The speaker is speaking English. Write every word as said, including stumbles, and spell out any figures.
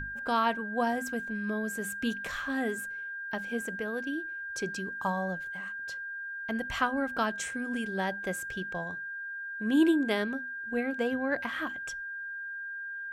God was with Moses because of his ability to do all of that. And the power of God truly led this people, meeting them where they were at.